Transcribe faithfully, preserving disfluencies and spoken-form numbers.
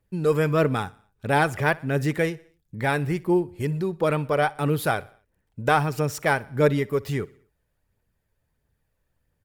नोभेम्बरमा राजघाट नजिकै गान्धीको हिन्दू परम्पराअनुसार दाहसंस्कार गरिएको थियो।